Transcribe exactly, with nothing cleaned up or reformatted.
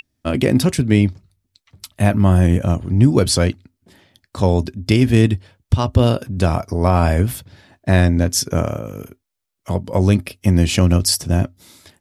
uh, get in touch with me at my uh, new website called david papa dot live. And that's, uh, I'll, I'll link in the show notes to that.